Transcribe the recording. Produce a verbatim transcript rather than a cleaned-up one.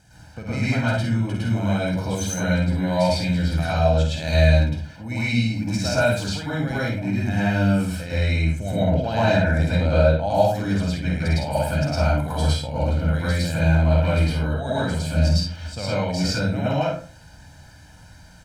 But me and my two, two of my close friends, we were all seniors in college, and we, we decided for spring break we didn't have a formal plan or anything, but all three of us are big baseball fans at the time. Of course, I've always been a Braves fan. My buddies were Orioles fans. So we said, you know what?